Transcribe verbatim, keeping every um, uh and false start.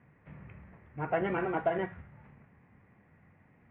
Matanya mana matanya?